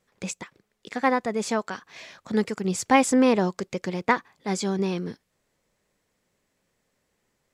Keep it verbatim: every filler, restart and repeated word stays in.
でした。いかがだったでしょうか。この曲にスパイスメールを送ってくれたラジオネーム